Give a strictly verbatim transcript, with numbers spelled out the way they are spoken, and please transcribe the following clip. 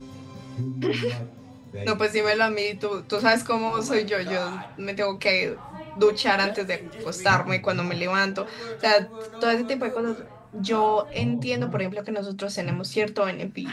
No, pues dímelo a mí, tú, tú sabes cómo soy yo, yo me tengo que duchar antes de acostarme, cuando me levanto, o sea, todo ese tipo de cosas. Yo entiendo, por ejemplo, que nosotros tenemos cierto N P